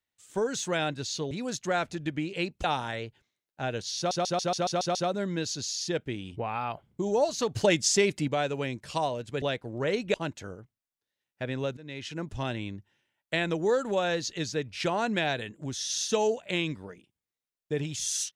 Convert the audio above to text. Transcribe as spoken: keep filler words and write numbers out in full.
first round to select. He was drafted to be a guy out of su- su- su- su- southern Mississippi. Wow. Who also played safety, by the way, in college, but like Ray Hunter, having led the nation in punting. And the word was, is that John Madden was so angry that he